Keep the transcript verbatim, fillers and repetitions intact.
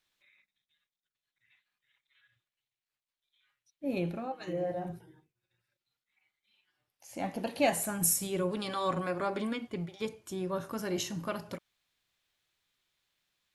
Sì, prova a vedere. Sì, anche perché è a San Siro, quindi enorme, probabilmente i biglietti qualcosa riesce ancora a trovare.